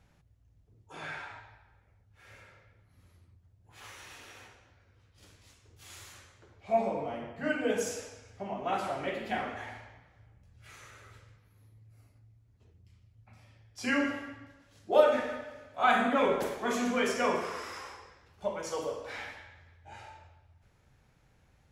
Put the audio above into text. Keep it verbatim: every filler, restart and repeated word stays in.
Oh my goodness. Come on, last round, make it count. Two, one. All right, here we go. Russian twist, go. Pump myself up.